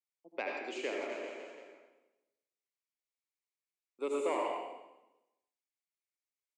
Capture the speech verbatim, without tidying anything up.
Back to the show. The Thaw.